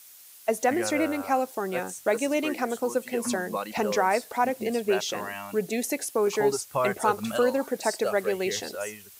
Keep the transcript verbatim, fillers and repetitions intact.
As demonstrated gotta, in California, let's, regulating let's chemicals of concern can drive product innovation, reduce exposures, and prompt further protective regulations. Right here, so